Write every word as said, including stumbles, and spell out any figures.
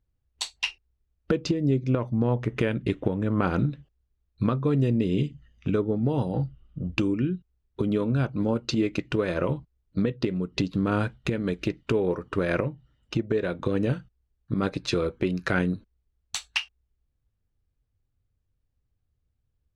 Pe tye nyig lok mo keken i kwonge man ma gonye ni lobo mo, dul onyo ngat mo tye ki twero me timo tic ma keme ki turo twero ki bedo agonya ma kicoyo piny kany.